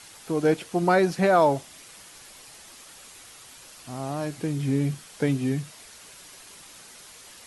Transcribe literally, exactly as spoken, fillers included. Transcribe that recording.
Tudo é tipo mais real. Ah, entendi, entendi.